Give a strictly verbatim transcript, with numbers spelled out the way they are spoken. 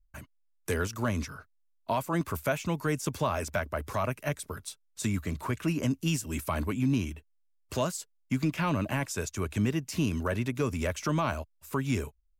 There's Grainger, offering professional-grade supplies backed by product experts so you can quickly and easily find what you need. Plus, you can count on access to a committed team ready to go the extra mile for you.